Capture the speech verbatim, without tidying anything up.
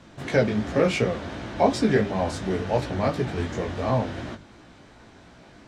cabin pressure, oxygen mask will automatically drop down.